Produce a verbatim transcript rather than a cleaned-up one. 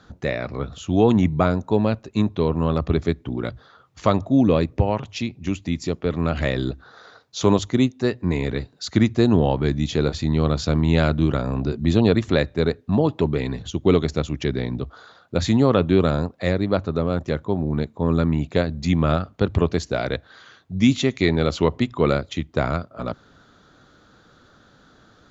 ter su ogni bancomat intorno alla prefettura. Fanculo ai porci, giustizia per Nahel. Sono scritte nere, scritte nuove, dice la signora Samia Durand. Bisogna riflettere molto bene su quello che sta succedendo. La signora Durand è arrivata davanti al comune con l'amica Dima per protestare. Dice che nella sua piccola città, alla